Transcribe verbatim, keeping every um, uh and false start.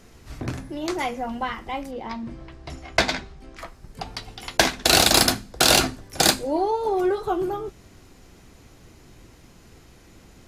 นี่ใส่สองบาทได้กี่อันโอ้ลูกของน้อง